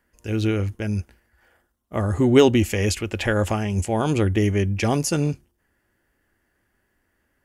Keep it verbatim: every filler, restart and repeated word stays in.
Those who have been, or who will be faced with the terrifying forms are David Johnson,